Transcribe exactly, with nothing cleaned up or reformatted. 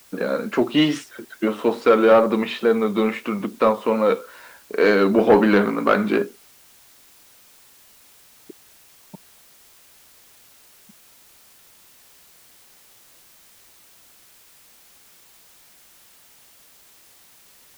Yani çok iyi hissediyor sosyal yardım işlerine dönüştürdükten sonra e, bu hobilerini bence.